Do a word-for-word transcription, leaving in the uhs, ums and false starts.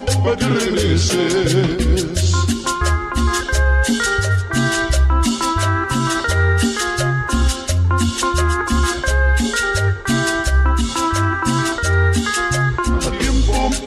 para que regreses.